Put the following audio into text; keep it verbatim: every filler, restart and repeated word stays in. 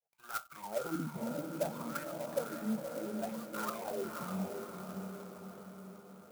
la primera edición de la Sonética de la historia del cine.